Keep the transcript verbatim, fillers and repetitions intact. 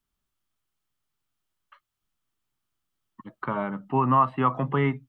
Cara, pô, nossa, eu acompanhei.